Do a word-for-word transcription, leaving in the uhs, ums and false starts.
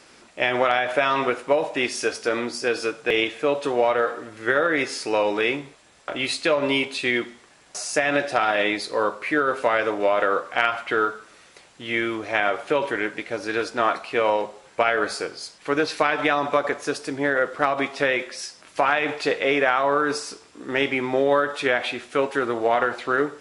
And what I found with both these systems is that they filter water very slowly. You still need to sanitize or purify the water after you have filtered it because it does not kill viruses. For this five gallon bucket system here, it probably takes five to eight hours, maybe more, to actually filter the water through.